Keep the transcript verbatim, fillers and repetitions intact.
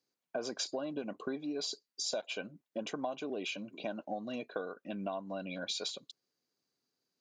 As explained in a previous section, intermodulation can only occur in nonlinear systems.